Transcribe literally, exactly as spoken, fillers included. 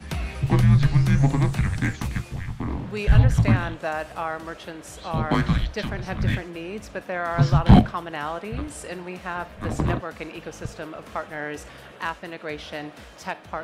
We understand that our merchants are different, have different needs, but there are a lot of commonalities, and we have this network and ecosystem of partners, app integration, tech partners.